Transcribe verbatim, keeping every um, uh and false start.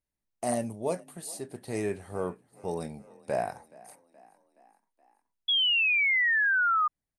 And what precipitated her pulling back?